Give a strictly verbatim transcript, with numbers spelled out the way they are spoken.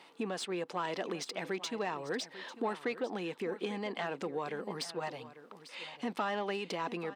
You must reapply it at least every two hours, more frequently if you're in and out of the water or sweating. And finally, dabbing your